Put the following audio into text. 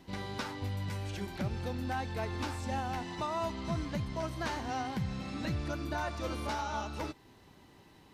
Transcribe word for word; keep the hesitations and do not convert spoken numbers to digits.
Dù cầm cầm nai cài biết xa bao con lịch bó na lịch con đã cho là xa thông